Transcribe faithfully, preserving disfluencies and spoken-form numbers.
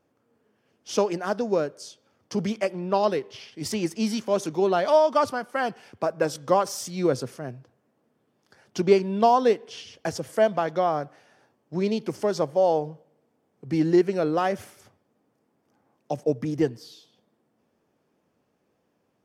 So in other words, to be acknowledged. You see, it's easy for us to go like, oh, God's my friend. But does God see you as a friend? To be acknowledged as a friend by God, we need to first of all be living a life of obedience.